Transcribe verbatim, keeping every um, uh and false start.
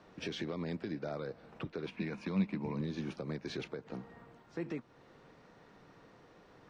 successivamente di dare tutte le spiegazioni che i bolognesi giustamente si aspettano. Senti.